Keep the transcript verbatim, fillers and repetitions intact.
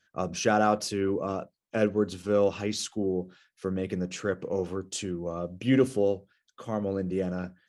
Um, shout out to uh, Edwardsville High School for making the trip over to uh, beautiful Carmel, Indiana,